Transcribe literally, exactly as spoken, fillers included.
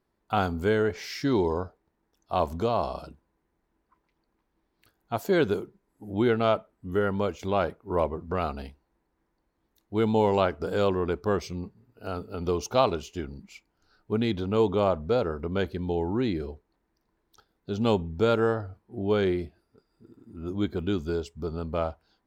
I'm very sure of God. I fear that we're not very much like Robert Browning. We're more like the elderly person and, and those college students. We need to know God better to make him more real. There's no better way that we could do this than by